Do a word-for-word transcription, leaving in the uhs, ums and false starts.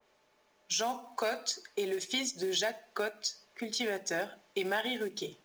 Jean Cot est le fils de Jacques Cot, cultivateur, et Marie Ruquet.